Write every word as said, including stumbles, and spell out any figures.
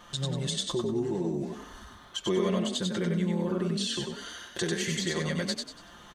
Znou městskou mluvou, spojovanou s centrem New Orleansu, především s jeho německým